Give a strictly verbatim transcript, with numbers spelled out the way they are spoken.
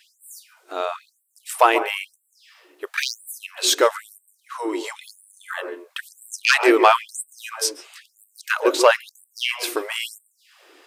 uh, finding your discovering who you are. And I do my own things. That looks like for me